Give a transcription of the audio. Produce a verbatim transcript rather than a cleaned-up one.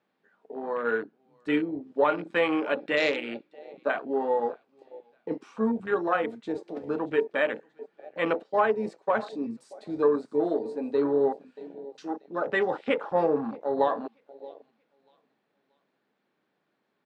or do one thing a day that will improve your life just a little bit better. And apply these questions to those goals, and they will they will hit home a lot more.